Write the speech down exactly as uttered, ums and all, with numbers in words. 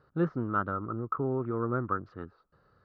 Listen, madam, and recall your remembrances.